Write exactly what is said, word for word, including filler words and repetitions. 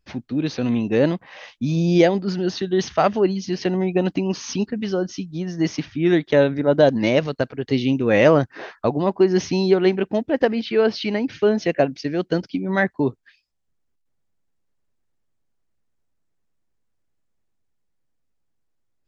futuro, se eu não me engano. E é um dos meus fillers favoritos. E, se eu não me engano, tem uns cinco episódios seguidos desse filler, que a Vila da Neva tá protegendo ela. Alguma coisa assim. E eu lembro completamente eu assisti na infância, cara. Pra você ver o tanto que me marcou.